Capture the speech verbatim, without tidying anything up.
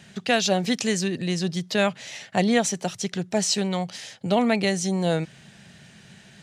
En tout cas, j'invite les, les auditeurs à lire cet article passionnant dans le magazine